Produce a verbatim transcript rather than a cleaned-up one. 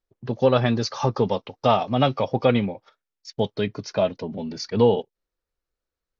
どこら辺ですか？白馬とか、まあなんか他にもスポットいくつかあると思うんですけど、